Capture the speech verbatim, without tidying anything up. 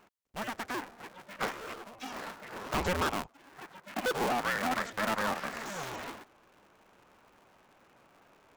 Confirmado. Adecuame a la espera de órdenes.